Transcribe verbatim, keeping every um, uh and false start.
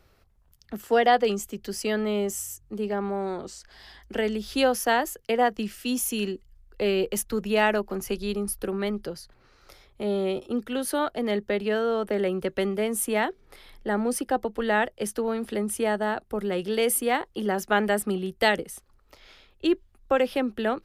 fuera de instituciones, digamos, religiosas, era difícil eh, estudiar o conseguir instrumentos. Eh, incluso en el periodo de la independencia, la música popular estuvo influenciada por la iglesia y las bandas militares. Y, por ejemplo,